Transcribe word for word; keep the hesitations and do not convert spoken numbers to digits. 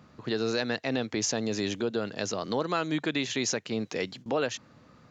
hogy ez az en em pé szennyezés gödön, ez a normál működés részeként egy baleset